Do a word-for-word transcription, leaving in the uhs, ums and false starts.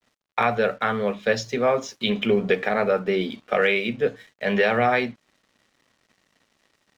Other annual festivals include the Canada Day Parade and the Aride